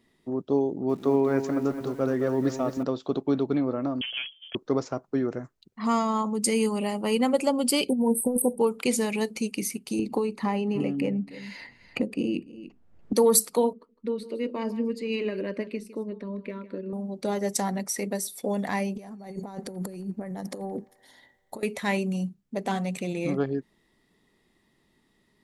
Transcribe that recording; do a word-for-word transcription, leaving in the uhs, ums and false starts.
वो तो वो तो ऐसे मतलब धोखा दे गया, वो भी साथ में था, उसको तो कोई दुख नहीं हो रहा ना, दुख तो बस आपको ही हो रहा है। हाँ मुझे ही हो रहा है वही ना, मतलब मुझे इमोशनल सपोर्ट की जरूरत थी, किसी की कोई था ही नहीं लेकिन, हम्म। क्योंकि दोस्त को, दोस्तों के पास भी मुझे ये लग रहा था किसको बताऊं क्या करूं, वो तो आज अचानक से बस फोन आ ही गया, हमारी बात हो गई, वरना तो कोई था ही नहीं बताने के लिए। वही